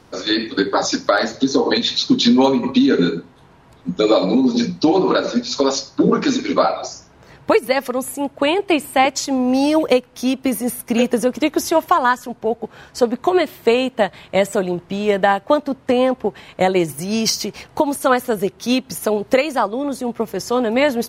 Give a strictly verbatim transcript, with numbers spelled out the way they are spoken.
prazer poder participar, especialmente discutindo a Olimpíada, juntando alunos de todo o Brasil, de escolas públicas e privadas. Pois é, foram cinquenta e sete mil equipes inscritas. Eu queria que o senhor falasse um pouco sobre como é feita essa Olimpíada, há quanto tempo ela existe, como são essas equipes, são três alunos e um professor, não é mesmo?